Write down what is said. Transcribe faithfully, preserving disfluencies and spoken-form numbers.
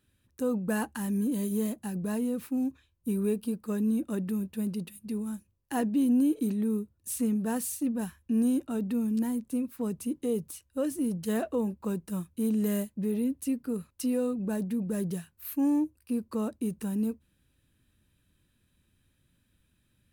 tó gba àmì-ẹ̀yẹ àgbáyé fún ìwé kíkọ ní ọdún twenty twenty-one. A bí i ní ìlú Shinsaibashi ní ọdún nineteen forty-eight, ó sì jẹ́ òǹkọ̀tàn ilẹ̀ Bírítíkò tí ó gbajúgbajà fún kíkọ ìtàn nípa